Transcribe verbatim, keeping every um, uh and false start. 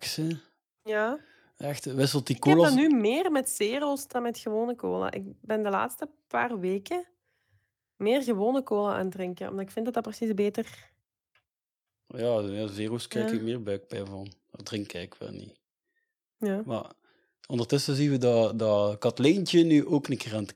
Ja. Echt, wisselt die Ik heb dat cola's nu meer met zero's dan met gewone cola. Ik ben de laatste paar weken meer gewone cola aan het drinken, omdat ik vind dat dat precies beter... Ja, ja zero's krijg ik Ja. meer buikpijn van. Dat drink ik wel niet. Ja. Maar ondertussen zien we dat, dat Katlijntje nu ook een keer aan het